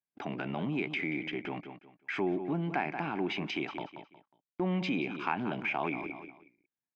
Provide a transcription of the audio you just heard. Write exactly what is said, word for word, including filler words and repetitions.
统的农业区域之中，属温带大陆性气候，冬季寒冷少雨。